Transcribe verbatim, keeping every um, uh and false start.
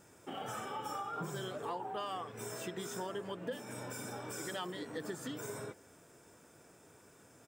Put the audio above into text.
আমাদের আউটা সিটি শহরের মধ্যে এখানে আমি এসেছি।